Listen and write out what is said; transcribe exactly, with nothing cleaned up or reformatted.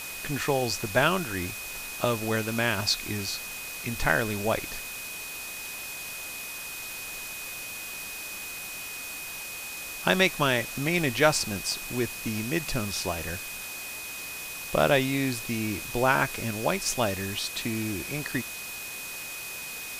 controls the boundary of where the mask is entirely white. I make my main adjustments with the midtone slider, but I use the black and white sliders to increase